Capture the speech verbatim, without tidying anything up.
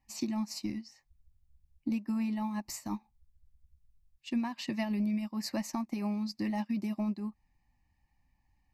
silencieuse, les goélands absents. Je marche vers le numéro soixante et onze de la rue des Rondeaux.